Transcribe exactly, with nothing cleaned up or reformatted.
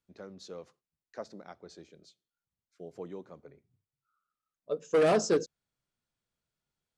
in terms of customer acquisitions for, for your company? For us, it's